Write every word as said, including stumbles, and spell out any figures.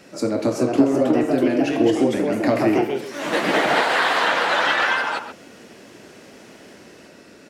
Zu einer Tastatur verliert der Mensch große Mengen Kaffee.